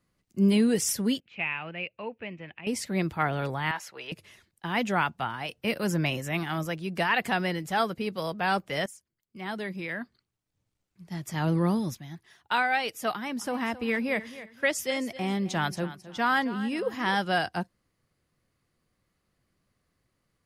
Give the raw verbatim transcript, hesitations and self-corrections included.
new Sweet Chow. They opened an ice cream parlor last week. I dropped by. It was amazing. I was like, you got to come in and tell the people about this. Now they're here. That's how it rolls, man. All right. So I am so happy you're here. Kristen and John. So, John, you have a, a